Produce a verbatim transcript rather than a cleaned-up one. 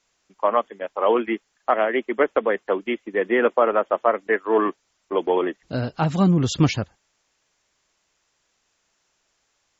امکانات میسرول دي هغه اړیکې بیرته باید تودې شي. د دې لپاره دا سفر ډېر رول لوبولی شي. افغان ولسمشر